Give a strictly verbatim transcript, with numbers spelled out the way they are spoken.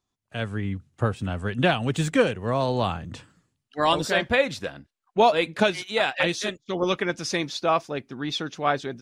every person I've written down, which is good. We're all aligned. We're on okay. the same page then. Well, because like, yeah, I, I assume, so we're looking at the same stuff, like the research wise. We had